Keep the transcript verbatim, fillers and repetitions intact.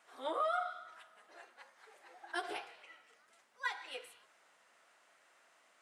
Huh? Okay, let me explain.